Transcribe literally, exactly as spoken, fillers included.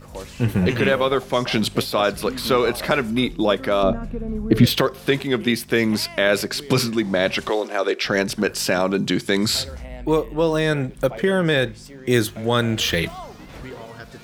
Mm-hmm. It could have other functions besides, like, so it's kind of neat, like, uh, if you start thinking of these things as explicitly magical and how they transmit sound and do things. Well, well, and a pyramid is one shape.